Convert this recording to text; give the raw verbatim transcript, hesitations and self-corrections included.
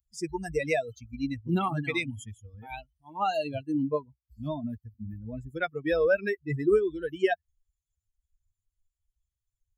se pongan de aliados, chiquilines, porque no, no, no queremos eso. ¿eh? Ah, vamos a divertirnos un poco. No, no, este es tremendo. Bueno, si fuera apropiado verle, desde luego que lo haría.